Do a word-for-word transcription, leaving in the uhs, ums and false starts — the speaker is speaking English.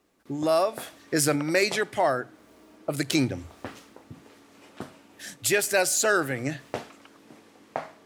Love is a major part of the kingdom. Just as serving